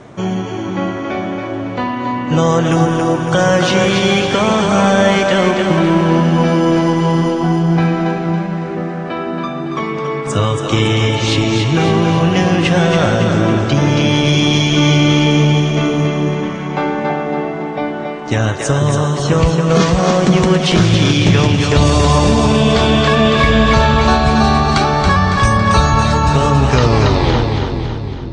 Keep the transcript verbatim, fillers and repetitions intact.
lo lu ca gì có hai đâu do kê chỉ lu nữ ra đi nhà gió trong nó như chỉ đồng gió